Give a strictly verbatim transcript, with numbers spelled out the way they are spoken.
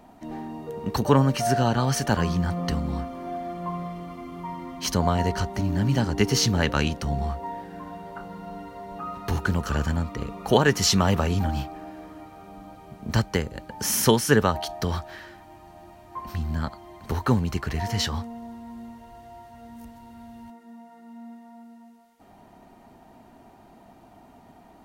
心の傷が表せたらいいなって思う。人前で勝手に涙が出てしまえばいいと思う。僕の体なんて壊れてしまえばいいのに。だってそうすればきっとみんな僕を見てくれるでしょ。